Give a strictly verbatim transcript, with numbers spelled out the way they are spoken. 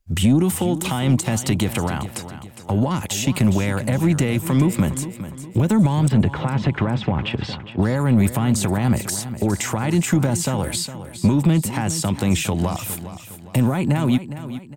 Beautiful, time-tested gift around. A watch she can wear every day for movement. Whether mom's into classic dress watches, rare and refined ceramics, or tried and true bestsellers, Movement has something she'll love. And right now, you